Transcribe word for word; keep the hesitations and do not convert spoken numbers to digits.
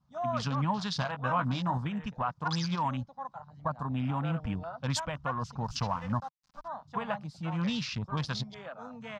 I bisognose sarebbero almeno ventiquattro milioni, quattro milioni in più rispetto allo scorso anno. Quella che si riunisce questa settimana